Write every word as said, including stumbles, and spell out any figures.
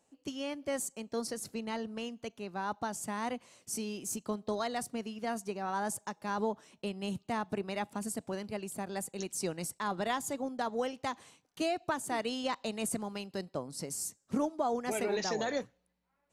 entiendes entonces finalmente qué va a pasar? Si, si con todas las medidas llevadas a cabo en esta primera fase se pueden realizar las elecciones, ¿habrá segunda vuelta? ¿Qué pasaría en ese momento entonces? Rumbo a una bueno, segunda el escenario, vuelta.